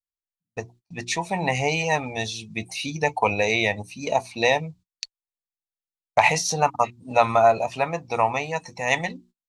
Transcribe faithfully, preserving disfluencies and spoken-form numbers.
بت- بتشوف ان هي مش بتفيدك ولا ايه؟ يعني في افلام بحس لما لما الافلام الدرامية تتعمل